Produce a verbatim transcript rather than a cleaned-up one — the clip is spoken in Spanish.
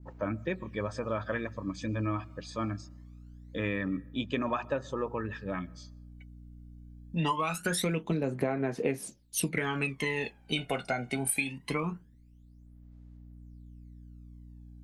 importante porque vas a trabajar en la formación de nuevas personas eh, y que no basta solo con las ganas. No basta solo con las ganas, es supremamente importante un filtro